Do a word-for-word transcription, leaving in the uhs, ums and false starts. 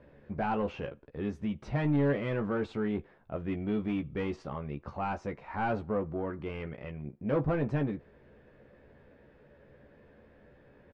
Battleship. It is the ten-year anniversary of the movie based on the classic Hasbro board game, and no pun intended,